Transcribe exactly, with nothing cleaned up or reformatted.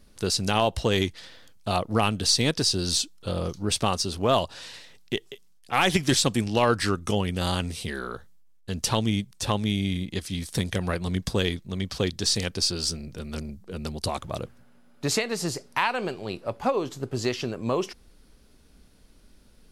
this, and now I'll play uh, Ron DeSantis's uh, response as well. It, I think there's something larger going on here, and tell me, tell me if you think I'm right. Let me play, let me play DeSantis's, and, and then and then we'll talk about it. DeSantis is adamantly opposed to the position that most